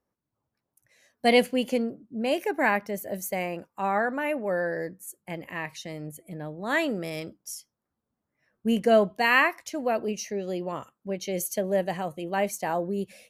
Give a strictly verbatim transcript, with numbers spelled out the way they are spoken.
But if we can make a practice of saying, are my words and actions in alignment, we go back to what we truly want, which is to live a healthy lifestyle. We